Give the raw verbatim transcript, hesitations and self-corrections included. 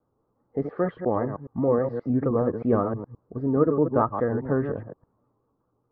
His firstborn, Moris Eudalas Young, was a notable doctor in Persia.